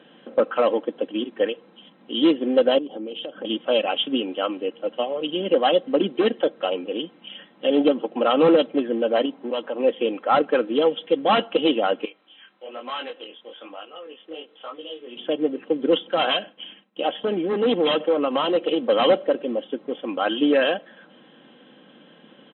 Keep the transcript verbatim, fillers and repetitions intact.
पर खड़ा होकर तकरीर करे। ये जिम्मेदारी हमेशा खलीफा राशिदी अंजाम देता था और ये रिवायत बड़ी देर तक कायम रही। यानी जब हुक्मरानों ने अपनी जिम्मेदारी पूरा करने से इनकार कर दिया, उसके बाद कहीं जाके उलमा ने तो इसको संभाला। और इसमें साहब ने बिल्कुल दुरुस्त कहा है कि असल यूं नहीं हुआ कि उलमा ने कहीं बगावत करके मस्जिद को संभाल लिया है,